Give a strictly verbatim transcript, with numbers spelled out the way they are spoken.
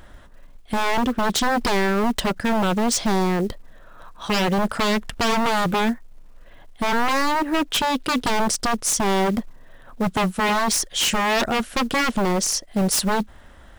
and, reaching down, took her mother's hand, hard and cracked by labor, and laying her cheek against it, said, with a voice sure of forgiveness and sweet,